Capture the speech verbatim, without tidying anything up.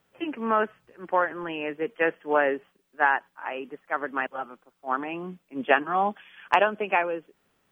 I think most importantly is it just was that I discovered my love of performing in general. I don't think I was